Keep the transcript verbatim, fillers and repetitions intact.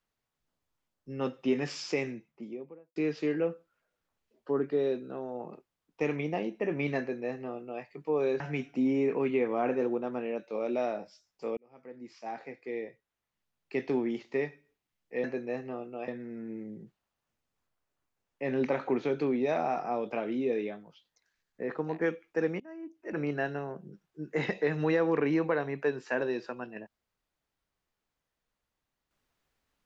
no tiene sentido, por así decirlo, porque no termina y termina, ¿entendés? No, no es que podés transmitir o llevar de alguna manera todas las, todos los aprendizajes que, que tuviste, ¿entendés? No, no en, en el transcurso de tu vida a, a otra vida, digamos. Es como que termina y termina, ¿no? Es, es muy aburrido para mí pensar de esa manera.